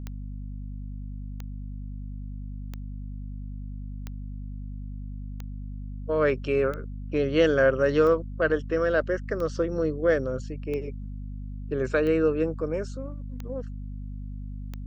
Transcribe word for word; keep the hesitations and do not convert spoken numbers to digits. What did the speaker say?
Uy, qué, qué bien, la verdad. Yo para el tema de la pesca no soy muy bueno, así que que les haya ido bien con eso. Uf,